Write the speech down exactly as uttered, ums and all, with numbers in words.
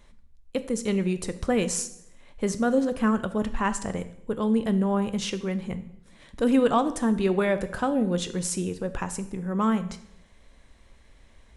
If this interview took place, his mother's account of what passed at it would only annoy and chagrin him, though he would all the time be aware of the coloring which it received by passing through her mind.